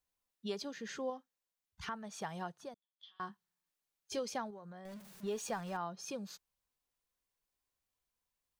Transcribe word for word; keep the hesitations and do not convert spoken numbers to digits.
也就是说，他们想要见他，就像我们也想要幸福。